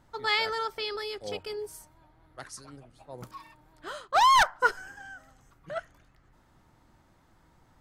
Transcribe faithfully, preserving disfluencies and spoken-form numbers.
Bye, little family of chickens. Rexon,